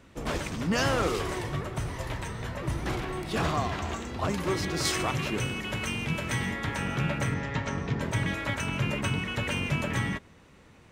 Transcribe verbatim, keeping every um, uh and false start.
But no! Yeah, mindless distraction.